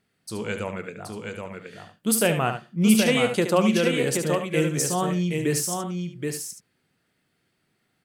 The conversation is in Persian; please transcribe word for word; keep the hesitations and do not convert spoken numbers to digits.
تو ادامه بدم تو ادامه بدم دوستای من، نیچه یک کتابی داره به اسم انسانی بسانی بس